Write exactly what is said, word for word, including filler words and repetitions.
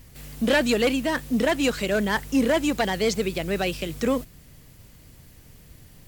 Radio Lérida, Radio Gerona y Radio Panadés de Villanueva y Geltrú